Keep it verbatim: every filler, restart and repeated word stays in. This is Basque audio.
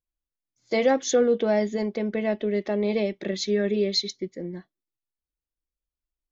Zero absolutua ez den tenperaturetan ere presio hori existitzen da.